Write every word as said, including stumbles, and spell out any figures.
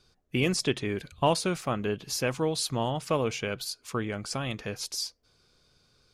The institute also funded several small fellowships for young scientists.